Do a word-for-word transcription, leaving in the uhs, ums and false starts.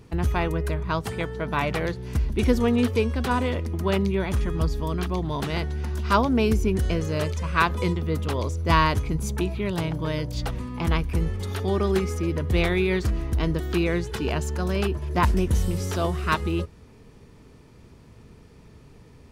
identify with their healthcare providers, because when you think about it, when you're at your most vulnerable moment, how amazing is it to have individuals that can speak your language? And I can totally see the barriers and the fears de-escalate. That makes me so happy.